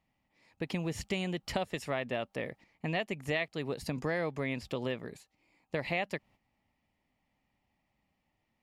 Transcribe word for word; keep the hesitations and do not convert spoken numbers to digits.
but can withstand the toughest rides out there. And that's exactly what Sombrero Brands delivers. Their hats are